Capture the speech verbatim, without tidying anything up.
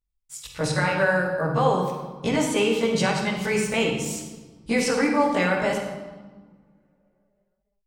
prescriber, or both in a safe and judgment-free space. Your Cerebral therapist